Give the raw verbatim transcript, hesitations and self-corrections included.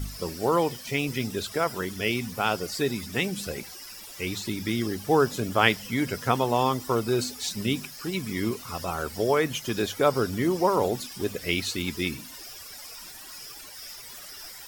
the world-changing discovery made by the city's namesake. A C B Reports invites you to come along for this sneak preview of our voyage to discover new worlds with A C B.